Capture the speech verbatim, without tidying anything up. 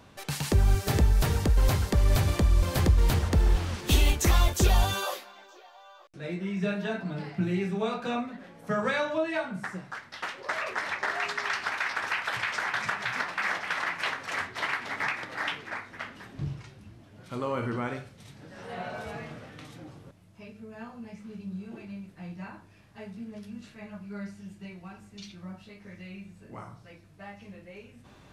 Ladies and gentlemen, please welcome Pharrell Williams. Hello, everybody. Hey, Pharrell. Nice meeting you. My name is Aida. I've been a huge fan of yours since day one, since the Rough Shaker days. Wow. Like back in the days.